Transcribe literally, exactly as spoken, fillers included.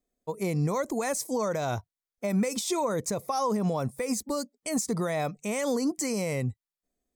in Northwest Florida. And make sure to follow him on Facebook, Instagram, and LinkedIn.